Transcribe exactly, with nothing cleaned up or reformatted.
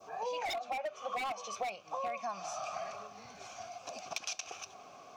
He comes right up to the glass. Just wait. Here he comes.